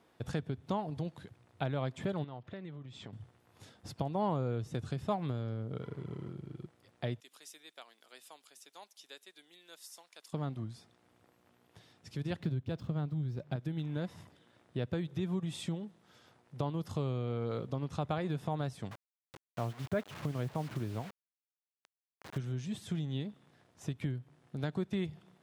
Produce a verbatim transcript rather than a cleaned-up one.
il y a très peu de temps. Donc, à l'heure actuelle, on est en pleine évolution. Cependant, euh, cette réforme euh, a été précédée par une réforme précédente qui datait de mille neuf cent quatre-vingt-douze. Ce qui veut dire que de quatre-vingt-douze à deux mille neuf, il n'y a pas eu d'évolution dans notre, euh, dans notre appareil de formation. Alors, je ne dis pas qu'il faut une réforme tous les ans. Ce que je veux juste souligner, c'est que d'un côté,